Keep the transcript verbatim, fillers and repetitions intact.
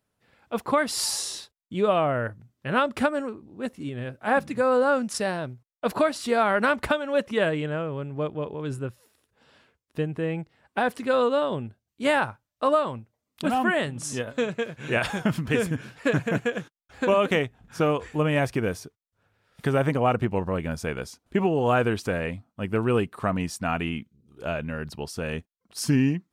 Of course you are, and I'm coming with you. You know, I have to go alone, Sam. Of course you are, and I'm coming with you. You know, and what what what was the Finn thing? I have to go alone. Yeah, alone with friends. Yeah, yeah. Well, okay. So let me ask you this, because I think a lot of people are probably going to say this. People will either say, like the really crummy, snotty uh, nerds will say, "See,